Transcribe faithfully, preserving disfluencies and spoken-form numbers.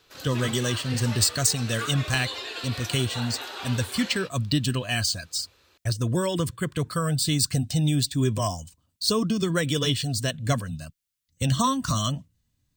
regulations and discussing their impact, implications, and the future of digital assets. As the world of cryptocurrencies continues to evolve, so do the regulations that govern them. In Hong Kong,